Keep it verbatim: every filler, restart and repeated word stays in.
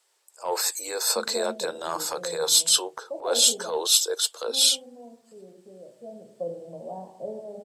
Auf ihr verkehrt der Nahverkehrszug West Coast Express.